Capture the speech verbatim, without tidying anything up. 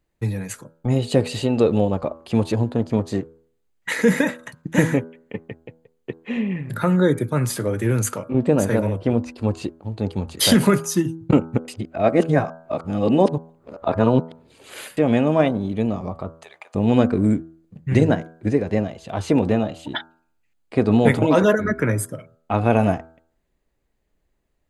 いいんじゃないですか。めちゃくちゃしんどい。もうなんか気持ちいい、本当に気持ちいい。考えてパンチとか打てるんですか？打てない、打てない。もう最後の。気持ち、気持ち、本当に気持ち、気最後。持ちいい。うん。あげりゃ、あの、の、あの、でも目の前にいるのは分かってるけど、もうなんかう、うん。出ない。腕が出ないし、足も出ないし、けどもなんかうともう上がらなにかくくないですか？上がらない。